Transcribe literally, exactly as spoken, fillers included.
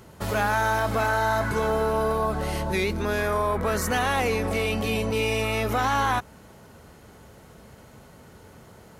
Про бабло, ведь мы оба знаем, деньги не важны.